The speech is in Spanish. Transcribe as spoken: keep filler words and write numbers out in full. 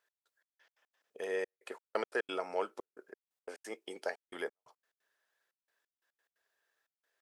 eh, que justamente el amor pues, es intangible, ¿no?